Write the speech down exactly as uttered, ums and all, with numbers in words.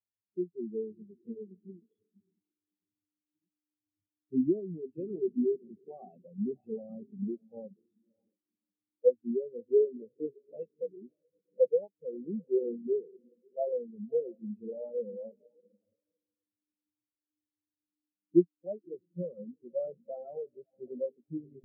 particularly those in the Canada Goose. The young will generally be able to fly by mid-July to mid-August. As the young are growing their first flight feathers, adults are regrowing theirs, following a moult in July or August. This flightless time provides biologists with an opportunity